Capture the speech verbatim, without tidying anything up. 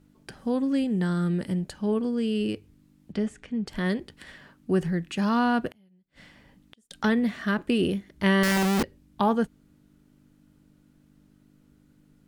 totally numb and totally discontent with her job and just unhappy and all the